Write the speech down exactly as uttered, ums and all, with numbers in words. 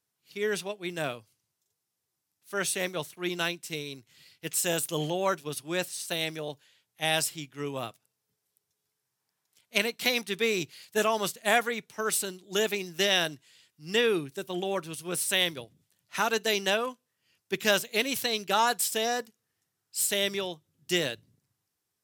here's what we know. First Samuel three nineteen, it says, the Lord was with Samuel as he grew up. And it came to be that almost every person living then knew that the Lord was with Samuel. How did they know? Because anything God said, Samuel did.